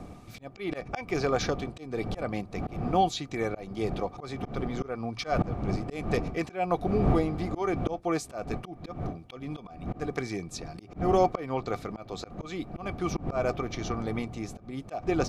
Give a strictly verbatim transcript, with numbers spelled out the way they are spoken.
fine aprile, anche se ha lasciato intendere chiaramente che non si tirerà indietro. Quasi tutte le misure annunciate dal Presidente entreranno comunque in vigore dopo l'estate, tutte appunto all'indomani delle presidenziali. L'Europa, inoltre ha affermato Sarkozy, non è più sul baratro e ci sono elementi di stabilità della